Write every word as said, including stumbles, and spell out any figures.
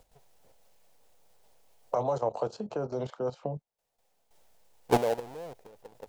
Ah, moi, j'en pratique euh, de la musculation. Énormément, ok, ça me